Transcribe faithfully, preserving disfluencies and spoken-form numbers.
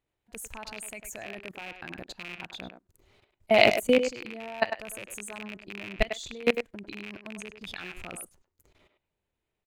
des Vaters sexuelle Gewalt angetan hatte. Er erzählte ihr, dass er zusammen mit ihm im Bett schläft und ihn unsittlich anfasst.